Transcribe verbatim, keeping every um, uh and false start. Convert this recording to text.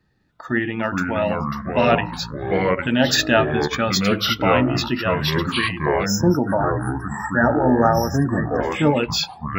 creating our twelve bodies. The next step is just to combine these together to create a single body. That will allow us to create the fillets